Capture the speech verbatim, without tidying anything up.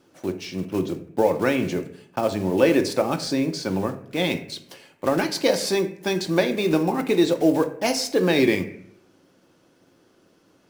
which includes a broad range of housing-related stocks, seeing similar gains. But our next guest think, thinks maybe the market is overestimating